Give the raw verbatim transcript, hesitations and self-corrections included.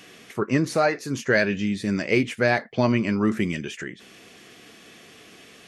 for insights and strategies in the H V A C, plumbing, and roofing industries.